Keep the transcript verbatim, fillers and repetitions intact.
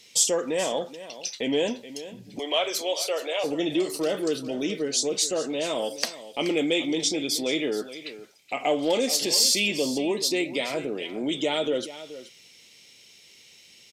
Start now. Amen? Amen. We might as well start now. We're going to do it forever as believers, so let's start now. I'm going to make mention of this later. I, I want us to see the Lord's Day gathering. When we gather as